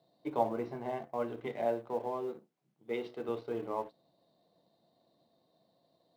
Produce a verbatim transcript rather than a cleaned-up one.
की कॉम्बिनेशन है और जो कि अल्कोहल बेस्ड दोस्तों ये ड्रॉप्स